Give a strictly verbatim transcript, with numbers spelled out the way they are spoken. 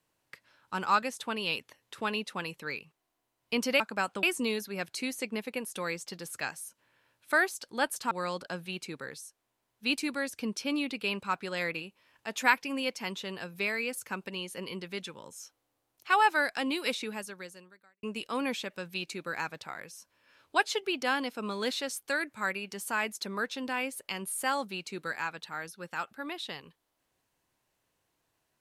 on August twenty-eighth, twenty twenty-three. In today's talk about the day's news, we have two significant stories to discuss. First, let's talk about the world of VTubers. VTubers continue to gain popularity, attracting the attention of various companies and individuals. However, a new issue has arisen regarding the ownership of VTuber avatars. What should be done if a malicious third party decides to merchandise and sell VTuber avatars without permission?